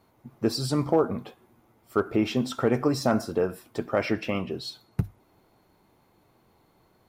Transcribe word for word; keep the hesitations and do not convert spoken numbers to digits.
This is important for patients critically sensitive to pressure changes.